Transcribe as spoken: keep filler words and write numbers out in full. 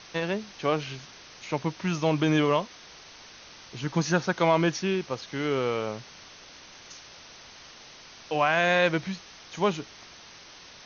Tu vois, je, je suis un peu plus dans le bénévolat. Je considère ça comme un métier parce que euh, ouais, mais plus, tu vois, je,